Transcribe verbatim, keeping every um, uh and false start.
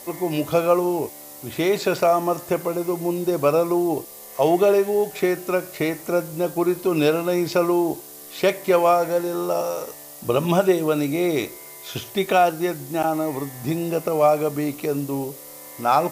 ನಾಲ್ಕು ಮುಖಗಳು ವಿಶೇಷ ಸಾಮರ್ಥ್ಯ ಪಡೆದು ಮುಂದೆ ಬರಲು ಅವುಗಳಿಗೂ ಕ್ಷೇತ್ರ ಕ್ಷೇತ್ರಜ್ಞ ಕುರಿತು ನಿರ್ಣಯಿಸಲು ಶಕ್ಯವಾಗಲಿಲ್ಲ. ಬ್ರಹ್ಮದೇವನಿಗೆ ಸೃಷ್ಟಿಕಾರ್ಯ ಜ್ಞಾನ ವೃದ್ಧಿಂಗತವಾಗಬೇಕೆಂದು ನಾಲ್ಕು